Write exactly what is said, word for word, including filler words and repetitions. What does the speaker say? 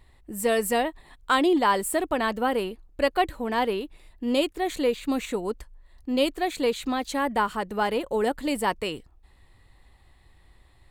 जळजळ आणि लालसरपणाद्वारे प्रकट होणारे नेत्रश्लेष्मशोथ नेत्रश्लेष्माच्या दाहाद्वारे ओळखले जाते.